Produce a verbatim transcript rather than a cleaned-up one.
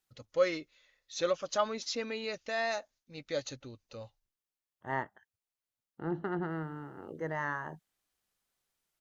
Poi se lo facciamo insieme io e te, mi piace tutto. Eh. Grazie.